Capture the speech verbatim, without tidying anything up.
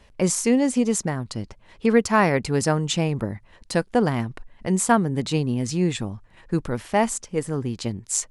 As soon as he dismounted, he retired to his own chamber, took the lamp, and summoned the genie as usual, who professed his allegiance.